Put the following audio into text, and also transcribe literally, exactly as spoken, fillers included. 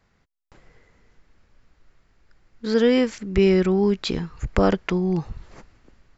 взрыв в бейруте в порту